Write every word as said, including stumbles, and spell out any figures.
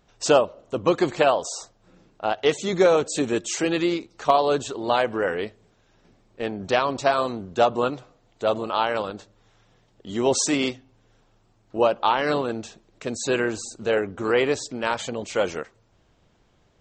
So, the Book of Kells. Uh, if you go to the Trinity College Library in downtown Dublin, Dublin, Ireland, you will see what Ireland considers their greatest national treasure.